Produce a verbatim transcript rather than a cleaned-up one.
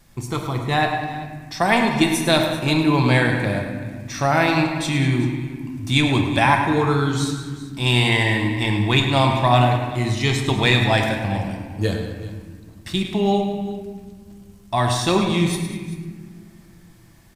and stuff like that, trying to get stuff into America, trying to deal with back orders and, and waiting on product is just the way of life at the moment. Yeah. People are so used to